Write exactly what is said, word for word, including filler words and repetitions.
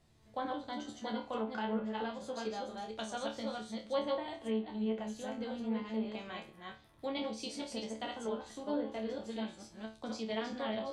Cuando los ganchos pueden colocar un clavos oxidados pasados en sus puede haber reivindicación de una imagen de máquina, un ejercicio que destaca lo absurdo de tales opciones, considerando